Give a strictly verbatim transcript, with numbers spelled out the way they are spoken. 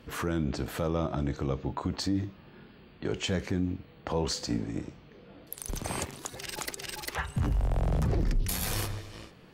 Friend Tefela Anikula Pukuti, you're checking Pulse T V.